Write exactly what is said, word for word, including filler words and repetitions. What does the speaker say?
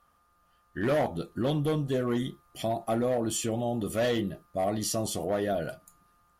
Lord Londonderry prend alors le surnom de Vane par licence royale.